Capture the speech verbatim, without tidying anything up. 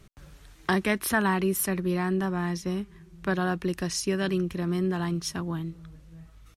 Aquests salaris serviran de base per a l'aplicació de l'increment de l'any següent.